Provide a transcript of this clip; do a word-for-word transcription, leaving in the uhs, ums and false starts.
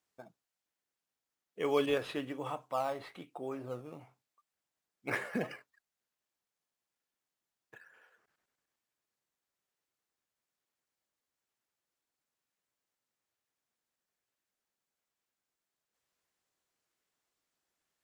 Eu olhei assim e digo: "Rapaz, que coisa, viu".